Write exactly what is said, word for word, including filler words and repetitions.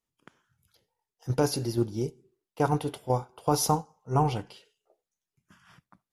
Impasse des Olliers, quarante-trois, trois cents Langeac